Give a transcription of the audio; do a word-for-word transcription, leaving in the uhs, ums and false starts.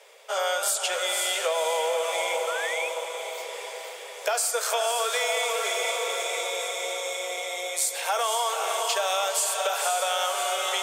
از که ایرانی دست خالی نیست، هر آن کس به حرم